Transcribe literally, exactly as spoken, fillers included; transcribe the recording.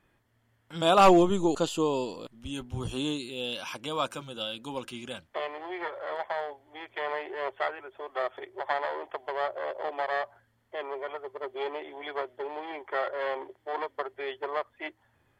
meelaha webigu ka soo biyo buuxiyay xagee waa kamid ah gobolka Hiiraan webiga waxa biyo keenay saacadii soo dhaafay waxaana inta badan oo mara in magaalada Beledweyne iyo waliba degmooyinka Buulo Barday Jalaqsi